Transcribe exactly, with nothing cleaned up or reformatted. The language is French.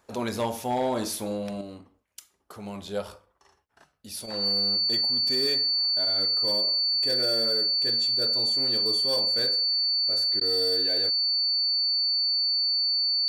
dont les enfants, ils sont, comment dire, ils sont écoutés, euh, quand, quel, euh, quel type d'attention ils reçoivent en fait, parce que il y a, y a